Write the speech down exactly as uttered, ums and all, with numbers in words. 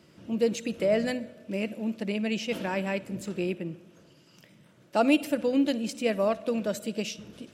um den Spitälern mehr unternehmerische Freiheiten zu geben. Damit verbunden ist die Erwartung, dass die